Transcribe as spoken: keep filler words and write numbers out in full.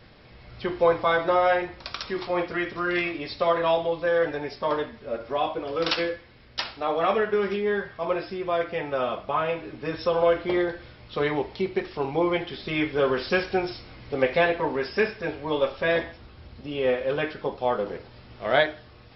two point five nine, two point three three. It started almost there, and then it started uh, dropping a little bit. Now what I'm going to do here, I'm going to see if I can uh, bind this solenoid here so it will keep it from moving, to see if the resistance, the mechanical resistance, will affect the uh, electrical part of it. All right.